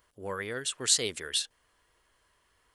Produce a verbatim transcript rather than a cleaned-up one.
Warriors were saviors.